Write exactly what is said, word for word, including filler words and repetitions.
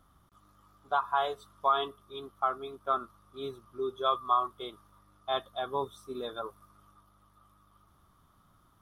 The highest point in Farmington is Blue Job Mountain at above sea level.